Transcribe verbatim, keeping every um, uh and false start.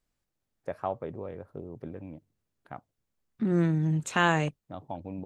จะเข้าไปด้วยก็คือเป็นเรื่องนี้ครับอืมใช่แล้วของคุณ